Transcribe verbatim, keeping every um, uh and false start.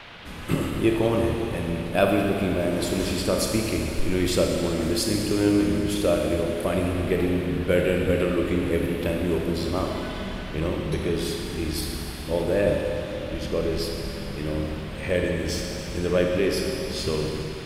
ये कौन है? And average looking man, as soon as he starts speaking, you know, you start wanting listening to him, and you start, you know, finding him getting better and better looking every time he opens his mouth, you know, because he's all there. He's got his, you know, head in his in the right place. So